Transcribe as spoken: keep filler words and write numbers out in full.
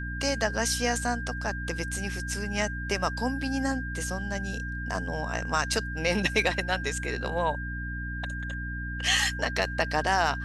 って駄菓子屋さんとかって別に普通にあって、まあコンビニなんてそんなに、あの、あまあちょっと年代があれなんですけれども、なかったから、